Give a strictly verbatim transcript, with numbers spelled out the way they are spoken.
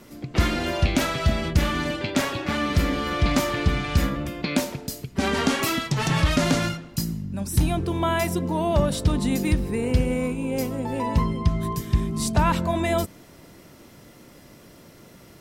Não sinto mais o gosto de viver, de estar com meus...